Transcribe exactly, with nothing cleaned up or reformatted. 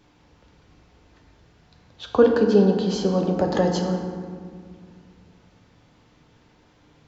сколько денег я сегодня потратила